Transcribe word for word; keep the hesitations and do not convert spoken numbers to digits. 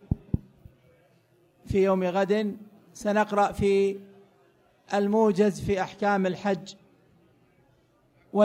في يوم غد سنقرأ في الموجز في أحكام الحج